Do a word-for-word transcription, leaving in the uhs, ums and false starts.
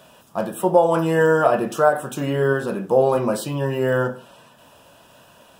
I did football one year, I did track for two years, I did bowling my senior year.